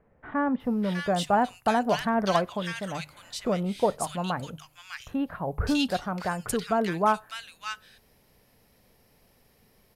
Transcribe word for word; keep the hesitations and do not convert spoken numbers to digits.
ห้ามชุมนุมเกินตอนแรกตอนแรกบอกห้าร้อยคนใช่ไหมส่วนนี้กดออกมาใหม่ที่เขาเพิ่งจะทำการคืบว่าหรือว่า